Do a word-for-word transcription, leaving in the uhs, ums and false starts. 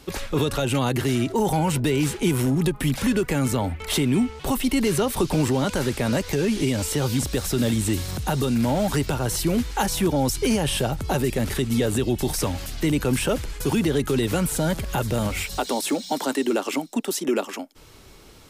Votre agent agréé Orange, Base et vous depuis plus de quinze ans. Chez nous, profitez des offres conjointes avec un accueil et un service personnalisé. Abonnement, réparation, assurance et achat avec un crédit à zéro pour cent. Télécom Shop, rue des Récollets vingt-cinq à Binche. Attention, emprunter de l'argent coûte aussi de l'argent.